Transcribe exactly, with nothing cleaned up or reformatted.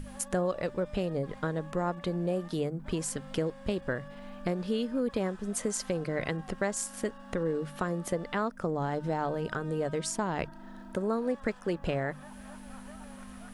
though it were painted on a Brobdingnagian piece of gilt paper, and he who dampens his finger and thrusts it through finds an alkali valley on the other side. The lonely prickly pear